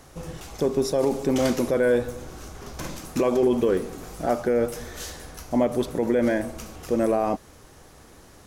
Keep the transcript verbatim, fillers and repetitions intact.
Totul s-a rupt în momentul în care, la golul doi. Dacă am mai pus probleme până la